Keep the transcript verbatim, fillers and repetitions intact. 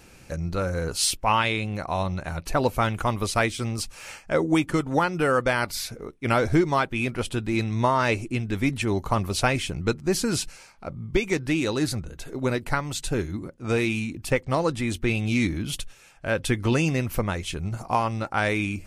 and uh, spying on our telephone conversations, uh, we could wonder about, you know, who might be interested in my individual conversation. But this is a bigger deal, isn't it, when it comes to the technologies being used uh, to glean information on a